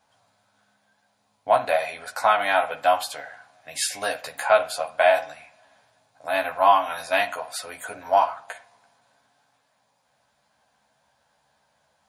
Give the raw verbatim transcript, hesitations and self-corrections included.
One day he was climbing out of a dumpster, and he slipped and cut himself badly. It landed wrong on his ankle, so he couldn't walk.